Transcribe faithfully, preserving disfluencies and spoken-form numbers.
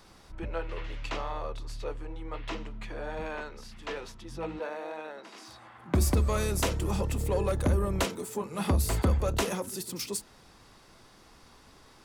Bin ein Unikat, Style wie niemand, den du kennst. Wer ist dieser Lance? Bist dabei, seit du How to Flow like Iron Man gefunden hast, aber der hat sich zum Schluss